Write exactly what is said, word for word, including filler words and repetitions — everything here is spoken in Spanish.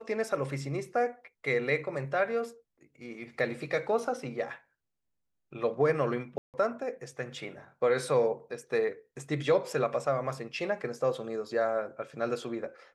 tienes al oficinista que lee comentarios y califica cosas y ya. Lo bueno, lo importante está en China. Por eso este, Steve Jobs se la pasaba más en China que en Estados Unidos ya al final de su vida.